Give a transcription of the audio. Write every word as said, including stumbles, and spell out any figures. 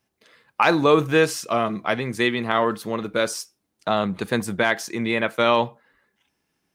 I loathe this. Um, I think Xavier Howard's one of the best um, defensive backs in the N F L.